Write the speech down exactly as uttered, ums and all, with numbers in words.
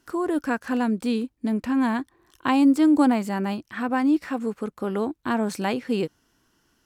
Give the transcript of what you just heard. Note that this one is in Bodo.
बेखौ रोखा खालाम दि नोंथाङा आयेनजों गनायजानाय हाबानि खाबुफोरखौल' आर'जलाइ होयो।